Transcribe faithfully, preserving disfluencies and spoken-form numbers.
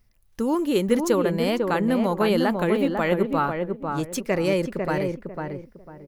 தூங்கி எந்திரிச்ச உடனே கண்ணு முகம் எல்லாம் கழுவி பழகுப்பா. எச்சிக்கரையா இருக்கு பாரு.